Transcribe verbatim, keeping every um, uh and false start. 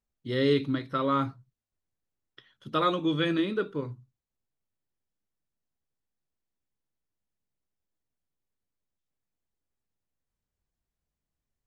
E aí, como é que tá lá? Tu tá lá no governo ainda, pô?